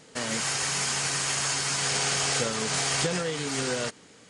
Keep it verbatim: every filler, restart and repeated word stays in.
So generating your uh,